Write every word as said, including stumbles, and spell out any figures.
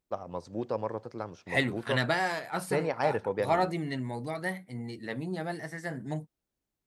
تطلع مضبوطة، مرّة تطلع مش حلو، أنا مضبوطة، بقى التاني أصلًا عارف أ هو بيعمل إيه. غرضي من الموضوع ده إن لامين يامال أساسًا مم